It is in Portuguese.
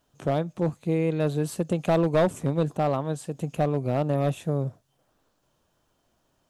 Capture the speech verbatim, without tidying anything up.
Prime porque ele, às vezes você tem que alugar o filme, ele tá lá, mas você tem que alugar, né? Eu acho.